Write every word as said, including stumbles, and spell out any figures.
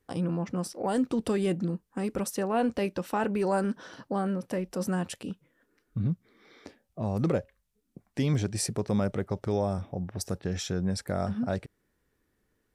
inú možnosť, len túto jednu. Hej, proste len tejto farby, len, len tejto značky. Mhm. O, dobre. Tým, že ty si potom aj prekopila, alebo v podstate ešte dneska, mhm. aj